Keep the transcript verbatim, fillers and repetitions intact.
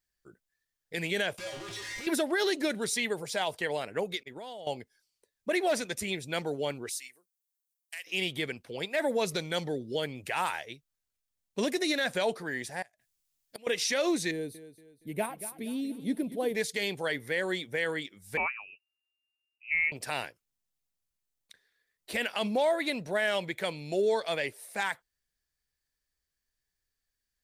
in the N F L. He was a really good receiver for South Carolina. Don't get me wrong, but he wasn't the team's number one receiver at any given point. Never was the number one guy. But look at the N F L career he's had. And what it shows is you got speed. You can play this game for a very, very, very long time. Can Amarian Brown become more of a factor